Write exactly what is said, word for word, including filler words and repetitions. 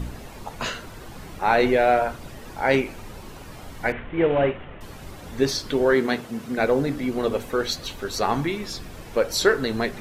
I, uh, I, I feel like this story might not only be one of the firsts for zombies, but certainly might be